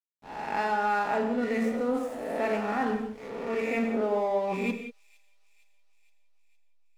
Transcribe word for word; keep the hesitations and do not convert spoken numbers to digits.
a algunos de estos sale mal. Por ejemplo,